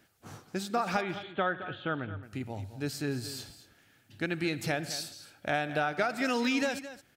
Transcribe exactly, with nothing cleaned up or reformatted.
This is not how you start a sermon, people. This is going to be intense, and uh, God's going to lead us